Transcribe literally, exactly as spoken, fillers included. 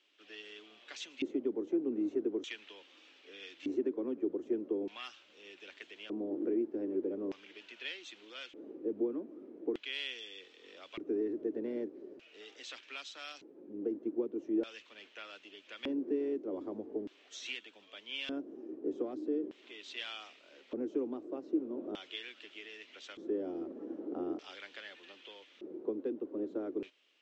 De un, casi un dieciocho por ciento, un diecisiete por ciento, eh, diecisiete coma ocho por ciento más eh, de las que teníamos previstas en el verano dos mil veintitrés, y sin duda es, es bueno porque eh, aparte de, de tener eh, esas plazas, veinticuatro ciudades conectadas directamente, trabajamos con siete compañías, eso hace que sea eh, ponérselo más fácil, ¿no?, a aquel que quiere desplazarse a, a, a Gran Canaria. Por tanto, contentos con esa